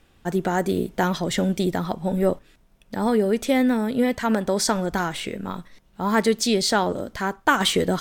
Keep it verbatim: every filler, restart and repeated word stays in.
buddy buddy 当好兄弟当好朋友。然后有一天呢，因为他们都上了大学嘛，然后他就介绍了他大学的